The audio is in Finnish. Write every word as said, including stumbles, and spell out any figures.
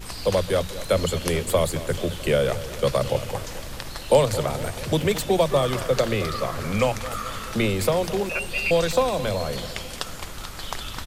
ovat ja tämmöiset, niin saa sitten kukkia ja jotain popcorn. Onhan se vähän näin. Mut miksi kuvataan just tätä Miisaa? No, Miisa on tunnettu nuori saamelainen.